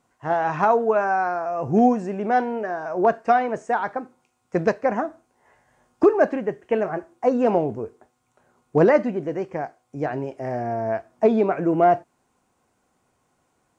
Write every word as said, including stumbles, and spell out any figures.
هاو هوز لمن وات تايم الساعة كم، تتذكرها؟ كل ما تريد تتكلم عن أي موضوع ولا توجد لديك يعني أي معلومات